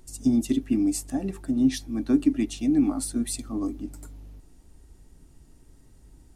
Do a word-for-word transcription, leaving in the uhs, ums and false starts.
и нетерпимость стали в конечном итоге причиной массовой психологии.